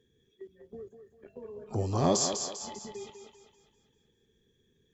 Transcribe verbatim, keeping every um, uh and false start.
у нас